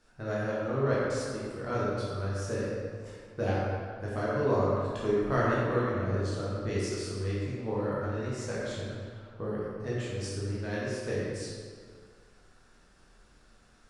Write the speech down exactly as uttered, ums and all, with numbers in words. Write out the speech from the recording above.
and I have no right to speak for others when I say that, if I belonged to a party organized on the basis of making war on any section or interest in the United States,